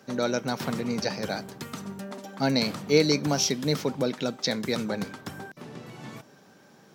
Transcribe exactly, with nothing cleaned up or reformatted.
ડોલરના ફંડની જાહેરાત અને એ લીગમાં સિડની ફૂટબોલ ક્લબ ચેમ્પિયન બની.